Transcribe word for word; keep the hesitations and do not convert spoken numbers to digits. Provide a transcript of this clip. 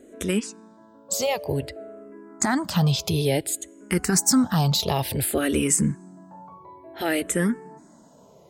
Sehr gut. Dann kann ich dir jetzt etwas zum Einschlafen vorlesen. Heute